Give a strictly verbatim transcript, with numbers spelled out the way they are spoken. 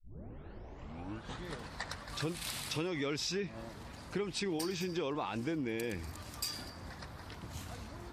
전, 저녁 열 시? 네. 그럼 지금 올리신 지 얼마 안 됐네.